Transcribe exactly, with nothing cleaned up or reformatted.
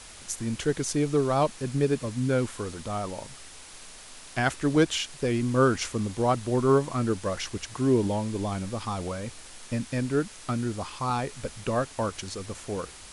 It's the intricacy of the route admitted of no further dialogue. After which they emerged from the broad border of underbrush which grew along the line of the highway, and entered under the high but dark arches of the fort.